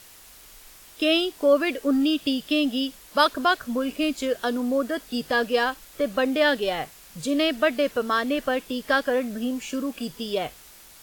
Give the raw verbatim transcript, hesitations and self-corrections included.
केईं कोविड उन्नी टीकें गी बक्ख बक्ख मुल्खें च अनुमोदत कीता गेआ ते बंडेआ गेआ ऐ, जि'नें बड्डे पैमाने पर टीकाकरण म्हीम शुरू कीती ऐ।